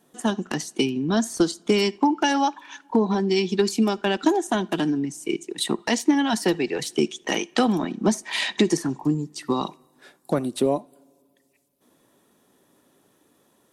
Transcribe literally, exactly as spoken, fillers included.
参加しています。そして今回は後半で広島からかなさんからのメッセージを紹介しながらおしゃべりをしていきたいと思います。りゅうたさん、こんにちは。こんにちは。